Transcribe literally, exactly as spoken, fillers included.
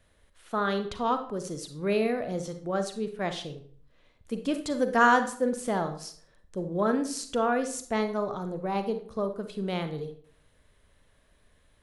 Fine talk was as rare as it was refreshing. The gift of the gods themselves, the one starry spangle on the ragged cloak of humanity.